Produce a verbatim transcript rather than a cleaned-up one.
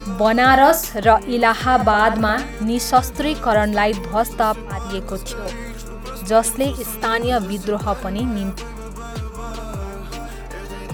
बनारस र इलाहाबादमा निशस्त्रीकरणलाई ध्वस्त पारिएको थियो, जसले स्थानीय विद्रोह पनि निम्त्यायो।